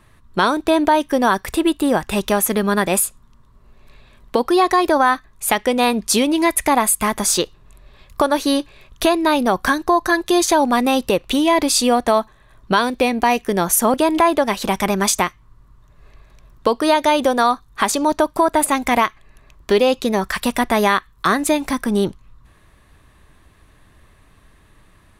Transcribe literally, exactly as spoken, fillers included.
マウンテンバイクのアクティビティを提供するものです。僕やガイドは昨年じゅうにがつからスタートし、この日、県内の観光関係者を招いて ピーアール しようと、マウンテンバイクの草原ライドが開かれました。僕やガイドの橋本幸太さんから、ブレーキのかけ方や安全確認、